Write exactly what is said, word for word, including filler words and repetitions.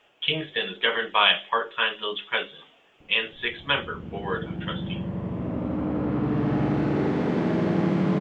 Kingston is governed by a part-time village president and six-member board of trustees.